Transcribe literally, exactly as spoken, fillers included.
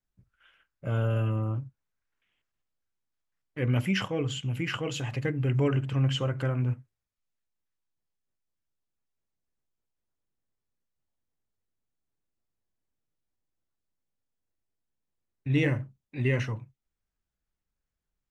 آه مفيش خالص، مفيش خالص احتكاك بالباور الكترونكس ولا الكلام ده. ليها ليها شغل.